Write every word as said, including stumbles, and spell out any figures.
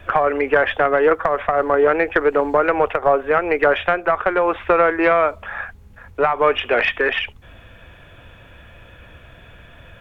کار میگشتن و یا کارفرمایانی که به دنبال متقاضیان میگشتن داخل استرالیا رواج داشتش.